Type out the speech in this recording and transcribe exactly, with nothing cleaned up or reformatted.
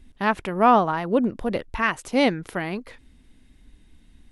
After all, I wouldn't put it past him, Frank.